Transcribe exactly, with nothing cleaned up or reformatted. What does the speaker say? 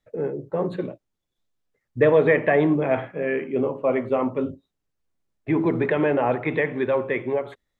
uh, counselor. There was a time, uh, uh, you know, for example, you could become an architect without taking up